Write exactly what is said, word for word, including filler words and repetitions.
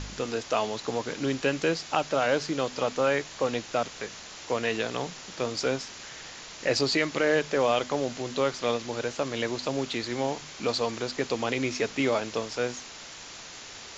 donde estábamos, como que no intentes atraer, sino trata de conectarte con ella, ¿no? Entonces, eso siempre te va a dar como un punto extra. A las mujeres también les gusta muchísimo los hombres que toman iniciativa, entonces